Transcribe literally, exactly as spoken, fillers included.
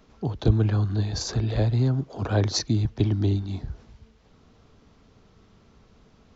утомленные солярием уральские пельмени